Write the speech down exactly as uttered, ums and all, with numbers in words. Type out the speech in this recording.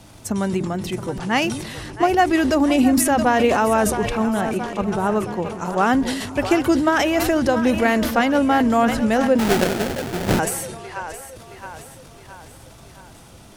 सम्बन्धी मन्त्रीको भनाई। महिला विरुद्ध हुने हिंसाबारे आवाज उठाउन एक अभिभावकको आह्वान र खेलकुदमा एएफएलडब्ल्यू ग्रान्ड फाइनलमा नर्थ मेलबर्न विरुद्ध